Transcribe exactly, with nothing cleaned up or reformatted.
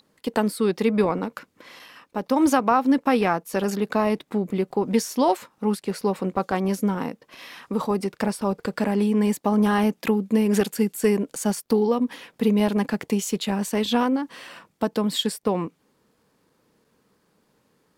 танцует ребенок. Потом забавный паяц развлекает публику. Без слов, русских слов он пока не знает. Выходит красотка Каролина, исполняет трудные экзерциции со стулом, примерно как ты сейчас, Айжана. Потом с шестом